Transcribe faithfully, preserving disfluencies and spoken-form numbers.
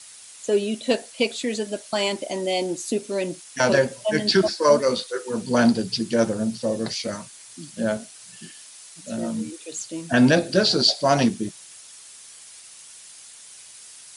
So you took pictures of the plant and then superimposed yeah, they're, they're two photos that were blended together in Photoshop. Mm-hmm. Yeah. That's um, really interesting. And th this is funny because